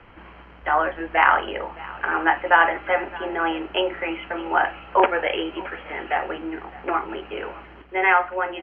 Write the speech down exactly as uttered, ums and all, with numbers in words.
dollars in value. Um, that's about a seventeen million dollars increase from what over the eighty percent that we normally do. Then I also want you